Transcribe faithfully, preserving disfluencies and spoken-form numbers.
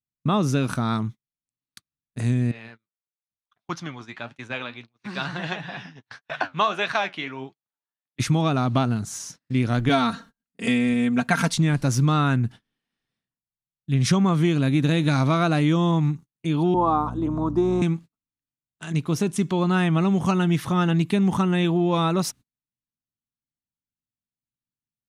מה עוזר לך? חוץ ממוזיקה, ותיזהר להגיד מוזיקה. מה עוזר לך, כאילו? לשמור על הבלנס, להירגע, לקחת שנייה את הזמן, לנשום אוויר, להגיד, רגע, עבר על היום, אירוע, לימודים, אני כוסה ציפורניים, אני לא מוכן למבחן, אני כן מוכן לאירוע, לא...